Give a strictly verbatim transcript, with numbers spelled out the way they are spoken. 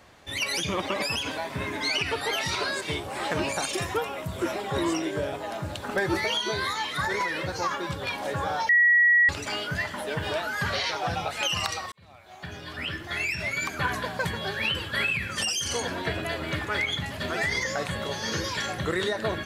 Bay, buta ka bay. Bay, bay, buta comping. Ay sa... Sir Ben, ay sa kan basket malakas. Ice ko. Ice ko. Gorilla ko.